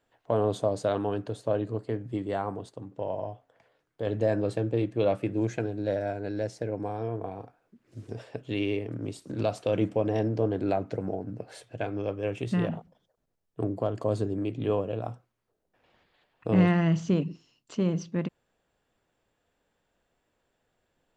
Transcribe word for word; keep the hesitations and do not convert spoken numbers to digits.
Poi non lo so, sarà il momento storico che viviamo, sto un po' perdendo sempre di più la fiducia nelle- nell'essere umano, ma ri- mi- la sto riponendo nell'altro mondo, sperando davvero ci sia Mm. un qualcosa di migliore là. Non lo so. Eh, sì, sì, speriamo.